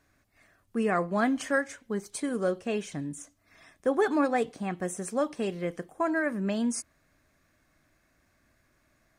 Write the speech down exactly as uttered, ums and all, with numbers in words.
We are one church with two locations. The Whitmore Lake campus is located at the corner of Main Street